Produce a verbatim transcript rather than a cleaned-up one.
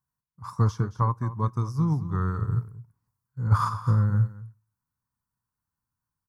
אחרי שהכרתי את בת הזוג, איך...